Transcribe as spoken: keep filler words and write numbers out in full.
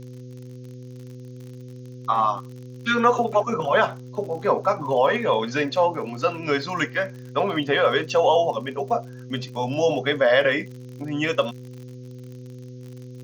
À, chứ nó không có cái gói à? Không có kiểu các gói kiểu dành cho kiểu dân người du lịch ấy. Giống như mình thấy ở bên châu Âu hoặc là bên Úc á, mình chỉ có mua một cái vé đấy hình như tầm